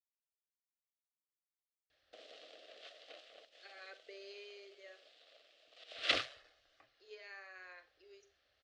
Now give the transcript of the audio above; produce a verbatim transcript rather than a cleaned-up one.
a abelha e, a, e, o,